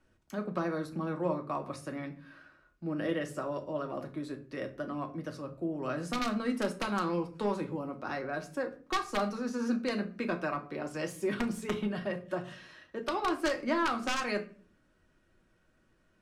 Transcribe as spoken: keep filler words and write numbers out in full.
joku päivä, just kun mä olin ruokakaupassa, niin mun edessä olevalta kysyttiin, että no, mitä sulle kuuluu? Ja se sanoi, että no itse asiassa tänään on ollut tosi huono päivä. Ja sitten se kassa antoi sen pienen pikaterapiasession siinä, että, että tavallaan se jää on sääri,